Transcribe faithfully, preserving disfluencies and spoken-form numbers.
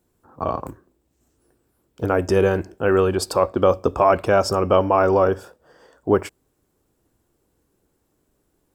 Um, and I didn't. I really just talked about the podcast, not about my life, which